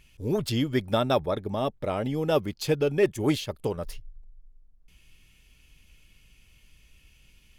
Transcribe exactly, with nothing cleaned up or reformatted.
હું જીવવિજ્ઞાનના વર્ગમાં પ્રાણીઓના વિચ્છેદનને જોઈ શકતો નથી.